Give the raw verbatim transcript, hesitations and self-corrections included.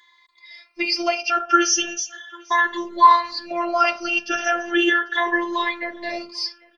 These later pressings are the ones more likely to have rear Carolina notes.